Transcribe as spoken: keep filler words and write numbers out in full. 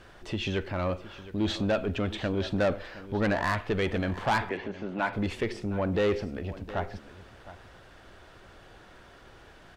Tissues are kind of loosened up, the joints are kind of loosened up. We're going to activate them in practice. This is not going to be fixed in one day. It's something that you have to practice.